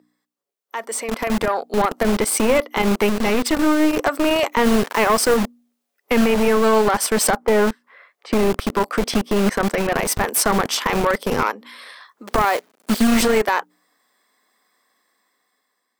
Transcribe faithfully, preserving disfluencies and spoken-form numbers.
at the same time don't want them to see it and think negatively of me, and I also am maybe a little less receptive to people critiquing something that I spent so much time working on. But usually that